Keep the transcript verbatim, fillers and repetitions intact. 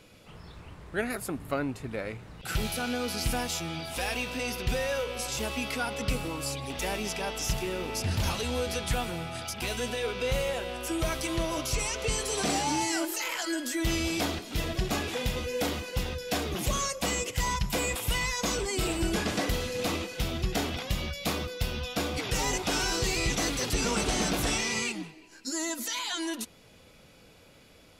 We're gonna have some fun today. Crouton knows his fashion, Fatty pays the bills, Chappie caught the giggles, hey Daddy's got the skills. Hollywood's a drummer, together they're a band, the rock and roll champions of the world. Found the dream, one big happy family. You better believe that they're doing their thing. Live and the